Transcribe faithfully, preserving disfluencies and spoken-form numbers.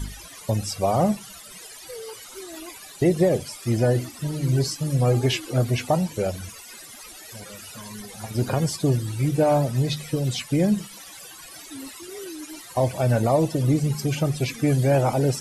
Und zwar seht selbst, die Seiten müssen neu äh, bespannt werden. Also kannst du wieder nicht für uns spielen? Auf einer Laute in diesem Zustand zu spielen wäre alles